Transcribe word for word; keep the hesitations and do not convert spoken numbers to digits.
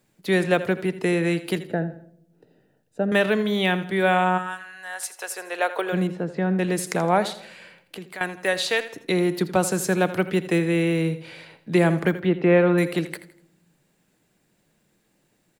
Tu es la propiété de quelqu'un. Ça me remet un peu à la situation de la colonisation, de l'esclavage. Quelqu'un t'achète et tu passes à ser la propiété de, de un propriétaire ou de quelqu'un.